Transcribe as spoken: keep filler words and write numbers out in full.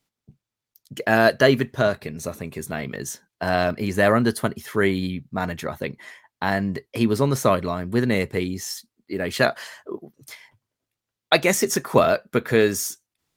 uh, David Perkins, I think his name is. Um, he's their under twenty-three manager, I think. And he was on the sideline with an earpiece, you know, shout. I guess it's a quirk because